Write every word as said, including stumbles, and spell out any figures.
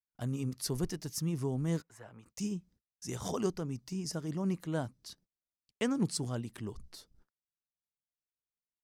אני צובט את עצמי ואומר, זה אמיתי? זה יכול להיות אמיתי? זה הרי לא נקלט. אין לנו צורה לקלוט.